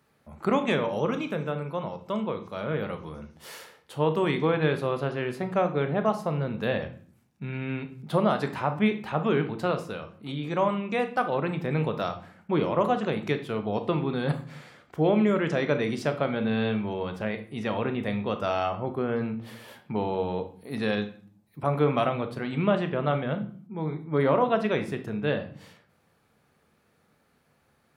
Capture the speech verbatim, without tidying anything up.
그러게요. 어른이 된다는 건 어떤 걸까요, 여러분? 저도 이거에 대해서 사실 생각을 해봤었는데 음, 저는 아직 답이, 답을 못 찾았어요. 이런 게 딱 어른이 되는 거다. 뭐 여러 가지가 있겠죠. 뭐 어떤 분은 보험료를 자기가 내기 시작하면은 뭐 자기 이제 어른이 된 거다. 혹은 뭐 이제 방금 말한 것처럼 입맛이 변하면 뭐, 뭐 여러 가지가 있을 텐데